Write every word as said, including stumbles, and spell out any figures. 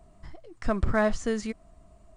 compresses your